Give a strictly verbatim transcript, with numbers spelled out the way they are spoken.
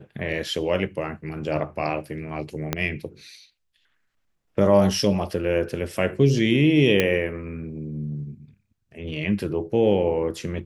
e se vuoi li puoi anche mangiare a parte in un altro momento. Però insomma te le, te le fai così e, mm, e niente, dopo ci metti